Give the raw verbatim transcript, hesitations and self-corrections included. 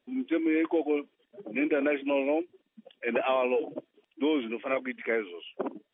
umtemo ikoko, the international norm and our law. Those no fana kuitika izos.